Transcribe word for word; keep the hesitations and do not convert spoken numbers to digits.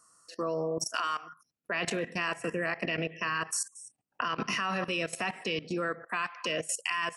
roles, um, graduate paths, other academic paths, um, how have they affected your practice as